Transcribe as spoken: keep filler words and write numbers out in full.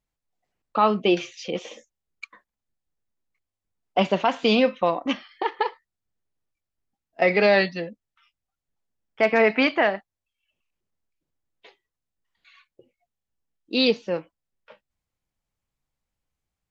Qual destes? Essa é facinho, pô. É grande. Quer que eu repita? Isso.